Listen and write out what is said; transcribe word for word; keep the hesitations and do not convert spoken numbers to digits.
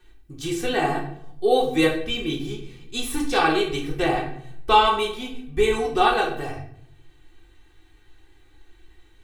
जिसलै ओह् व्यक्ति मिगी इस चाल्ली दिखदा ऐ तां मिगी बेहूदा लगदा ऐ।